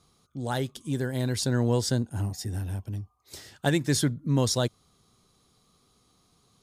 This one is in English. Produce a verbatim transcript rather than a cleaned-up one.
like either Anderson or Wilson. I don't see that happening. I think this would most likely